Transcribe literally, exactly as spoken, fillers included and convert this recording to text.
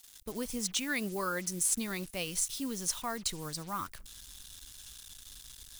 but with his jeering words and sneering face, he was as hard to her as a rock.